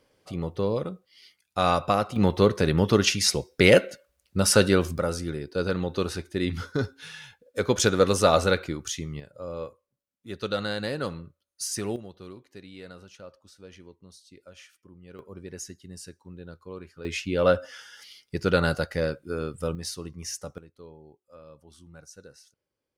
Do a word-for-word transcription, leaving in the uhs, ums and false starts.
motor. A pátý motor, tedy motor číslo pět, nasadil v Brazílii. To je ten motor, se kterým jako předvedl zázraky upřímně. Je to dané nejenom silou motoru, který je na začátku své životnosti až v průměru o dvě desetiny sekundy na kolo rychlejší, ale je to dané také velmi solidní stabilitou vozů Mercedes.